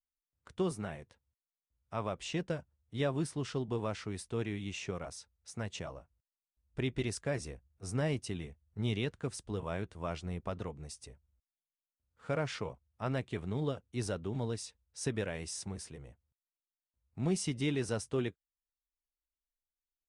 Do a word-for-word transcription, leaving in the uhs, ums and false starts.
Кто знает. А вообще-то, я выслушал бы вашу историю еще раз, сначала. При пересказе, знаете ли, нередко всплывают важные подробности. Хорошо, она кивнула и задумалась, собираясь с мыслями. Мы сидели за столиком